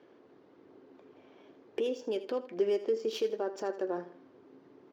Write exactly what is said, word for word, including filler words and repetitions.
песни топ две тысячи двадцатого.